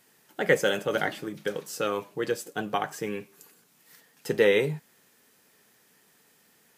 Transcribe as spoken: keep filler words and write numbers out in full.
like I said, until they're actually built. So we're just unboxing today.